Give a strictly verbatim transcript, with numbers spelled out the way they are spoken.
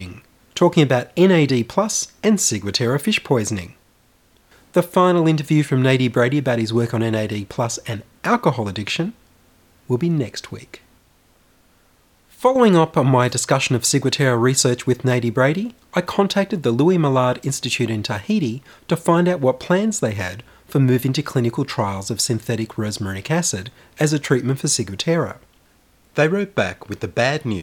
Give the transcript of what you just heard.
talking about N A D plus and Ciguatera fish poisoning. The final interview from Nady Brady about his work on N A D plus and alcohol addiction will be next week. Following up on my discussion of Ciguatera research with Nady Brady, I contacted the Louis Millard Institute in Tahiti to find out what plans they had for moving to clinical trials of synthetic rosmarinic acid as a treatment for Ciguatera. They wrote back with the bad news